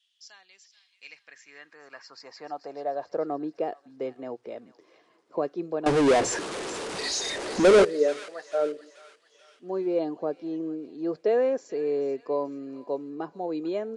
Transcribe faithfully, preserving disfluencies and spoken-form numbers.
Él es presidente de la Asociación Hotelera Gastronómica de Neuquén. Joaquín, buenos días. Buenos días, ¿cómo están? Muy bien, Joaquín. ¿Y ustedes eh, con, con más movimiento